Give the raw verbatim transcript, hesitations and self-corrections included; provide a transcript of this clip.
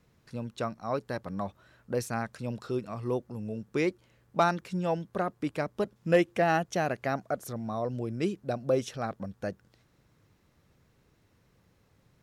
ខ្ញុំចង់ឲ្យតែប៉ុណ្ណោះដោយសារខ្ញុំឃើញអស់លោកល្ងងពេកបានខ្ញុំប្រាប់ពីការពិតនៃការចារកម្មឥតស្រមោលមួយនេះដើម្បីឆ្លាតបន្តិច